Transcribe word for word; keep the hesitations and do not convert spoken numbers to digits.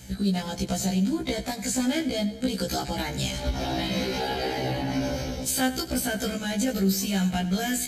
Winawati Pasaribu datang ke sana dan berikut laporannya. Satu persatu remaja berusia empat belas